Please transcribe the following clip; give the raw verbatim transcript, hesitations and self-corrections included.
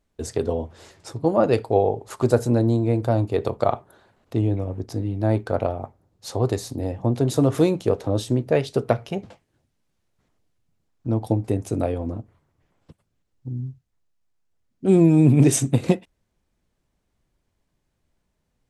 ですけど、そこまでこう複雑な人間関係とかっていうのは別にないから、そうですね。本当にその雰囲気を楽しみたい人だけのコンテンツなような。うん、うーんですね。